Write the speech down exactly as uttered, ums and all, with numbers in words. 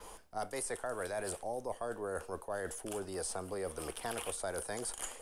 Uh, basic hardware, that is all the hardware required for the assembly of the mechanical side of things.